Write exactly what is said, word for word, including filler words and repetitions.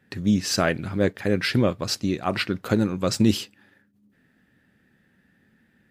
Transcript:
Devis sein. Da haben wir keinen Schimmer, was die anstellen können und was nicht.